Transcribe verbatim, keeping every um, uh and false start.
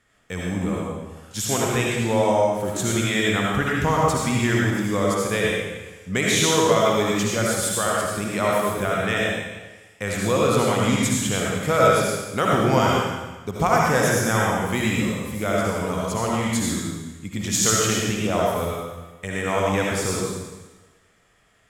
and Wudo. Just want to thank you all for tuning in, and I'm pretty pumped to be here with you guys today. Make sure, by the way, that you guys subscribe to think alpha dot net as well as on my YouTube channel, because number one, the podcast is now on video. If you guys don't know, it's on YouTube. You can just search in Think Alpha, and then all the episodes